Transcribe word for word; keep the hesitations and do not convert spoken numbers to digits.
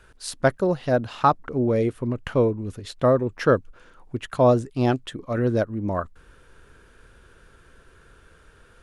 Specklehead hopped away from a toad with a startled chirp, which caused Ant to utter that remark.